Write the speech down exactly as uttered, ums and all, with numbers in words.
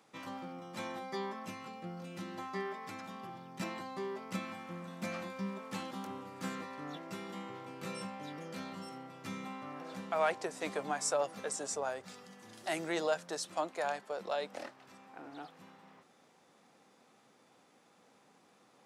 I like to think of myself as this like angry leftist punk guy, but like, I don't know.